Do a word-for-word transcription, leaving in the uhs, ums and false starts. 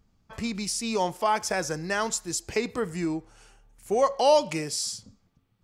P B C on Fox has announced this pay-per-view for August